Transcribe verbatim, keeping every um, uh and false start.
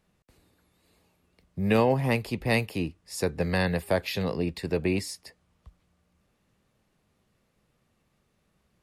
"No hanky-panky," said the man affectionately to the beast.